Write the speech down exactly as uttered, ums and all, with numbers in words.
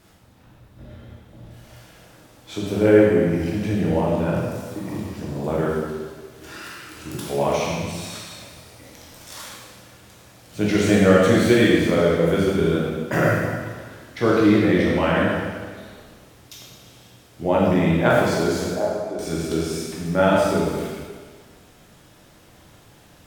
So today we continue on then from the letter to the Colossians. It's interesting, there are two cities I visited in Turkey and Asia Minor. One being Ephesus. Ephesus is this massive